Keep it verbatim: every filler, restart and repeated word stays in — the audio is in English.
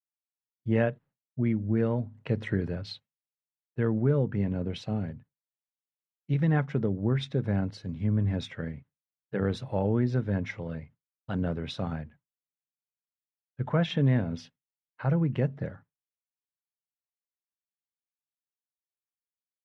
Yet we will get through this. There will be another side. Even after the worst events in human history, there is always eventually another side. The question is, how do we get there?